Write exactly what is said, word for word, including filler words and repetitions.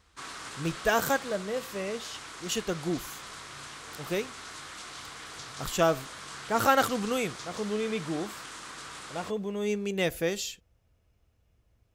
מתחת לנפש יש את הגוף, אוקיי? עכשיו, ככה אנחנו בנויים. אנחנו בנויים מגוף, אנחנו בנויים מנפש,